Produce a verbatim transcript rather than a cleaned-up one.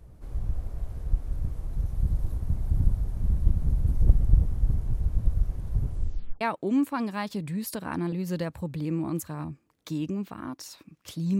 Ja, umfangreiche, düstere Analyse der Probleme unserer Gegenwart, Klima.